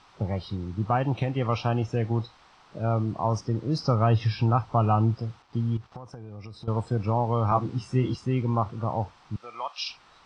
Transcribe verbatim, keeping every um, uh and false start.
brechen. Die beiden kennt ihr wahrscheinlich sehr gut ähm, aus dem österreichischen Nachbarland. Die Vorzeigeregisseure für Genre haben Ich sehe, ich sehe gemacht oder auch The Lodge.